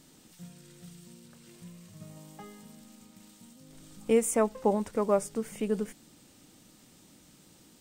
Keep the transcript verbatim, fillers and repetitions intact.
Esse é o ponto que eu gosto do fígado.